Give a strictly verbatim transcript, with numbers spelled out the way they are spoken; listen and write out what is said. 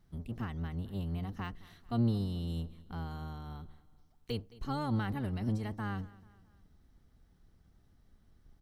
ที่ผ่านมานี่เองเนี่ยนะคะก็มีติดเพิ่มมาเท่าไหร่ไหมคุณจิรตา